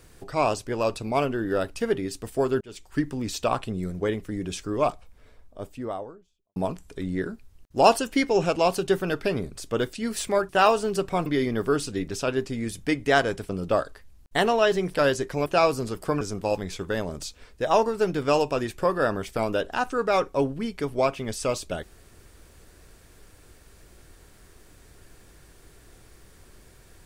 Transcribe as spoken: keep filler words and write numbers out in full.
cause be allowed to monitor your activities before they're just creepily stalking you and waiting for you to screw up. A few hours, a month, a year? Lots of people had lots of different opinions, but a few smart thousands upon Columbia University decided to use big data to fill in the dark. Analyzing guys at thousands of criminals involving surveillance, the algorithm developed by these programmers found that after about a week of watching a suspect,